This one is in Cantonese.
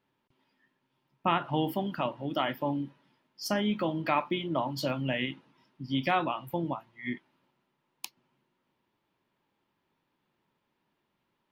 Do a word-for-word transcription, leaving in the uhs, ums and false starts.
八號風球好大風，西貢甲邊朗上里，而家橫風橫雨